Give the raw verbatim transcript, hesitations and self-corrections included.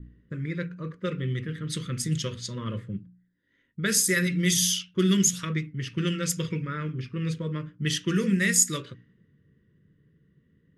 سمي لك اكتر من مئتين وخمسة وخمسين شخص انا اعرفهم، بس يعني مش كلهم صحابي، مش كلهم ناس بخرج معاهم، مش كلهم ناس بقعد معاهم، مش كلهم ناس لو